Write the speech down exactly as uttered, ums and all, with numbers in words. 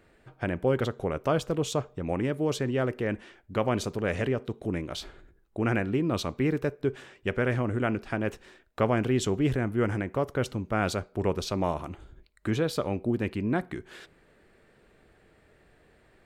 Hänen poikansa kuolee taistelussa, ja monien vuosien jälkeen Gawainista tulee herjattu kuningas. Kun hänen linnansa on piiritetty ja perhe on hylännyt hänet, Gawain riisuu vihreän vyön hänen katkaistun päänsä pudotessa maahan. Kyseessä on kuitenkin näky,